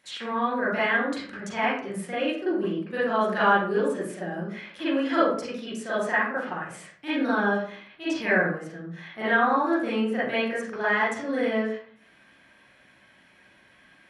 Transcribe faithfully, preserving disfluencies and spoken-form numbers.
strong or bound to protect and save the weak because God wills it so, can we hope to keep self-sacrifice and love and heroism and all the things that make us glad to live